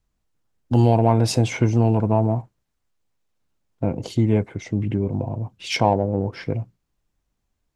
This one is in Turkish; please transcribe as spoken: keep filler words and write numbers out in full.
Bu normalde senin sözün olurdu ama sen hile yapıyorsun biliyorum abi. Hiç ağlama boş yere.